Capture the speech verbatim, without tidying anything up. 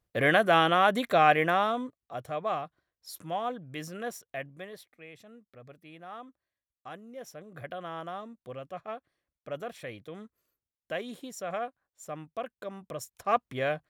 ऋणदानाधिकारिणाम् अथवा small business administration प्रभृतीनाम् अन्यसङ्घटनानां पुरतः प्रदर्शयितुं तैः सह सम्पर्कं प्रस्थाप्य